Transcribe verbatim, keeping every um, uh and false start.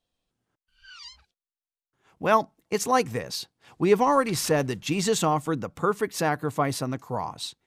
Well, it's like this. We have already said that Jesus offered the perfect sacrifice on the cross.